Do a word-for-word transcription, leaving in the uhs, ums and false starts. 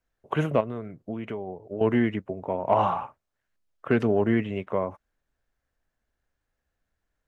그래서 나는 오히려 월요일이 뭔가, 아, 그래도 월요일이니까